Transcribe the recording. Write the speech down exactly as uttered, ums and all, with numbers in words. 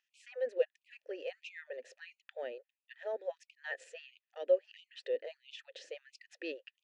Siemens would quickly in German explain the point, but Helmholtz could not see, although he understood English, which Siemens could speak.